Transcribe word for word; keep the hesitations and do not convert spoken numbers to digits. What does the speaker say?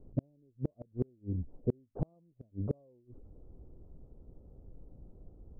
Man is but a dream. He comes and goes.